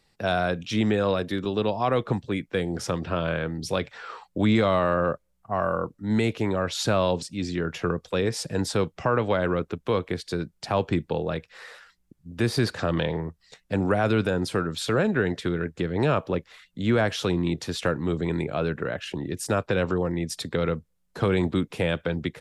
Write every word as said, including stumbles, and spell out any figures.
uh, Gmail, I do the little autocomplete thing sometimes. Like we are are making ourselves easier to replace. And so part of why I wrote the book is to tell people like, this is coming. And rather than sort of surrendering to it or giving up, like you actually need to start moving in the other direction. It's not that everyone needs to go to coding boot camp and become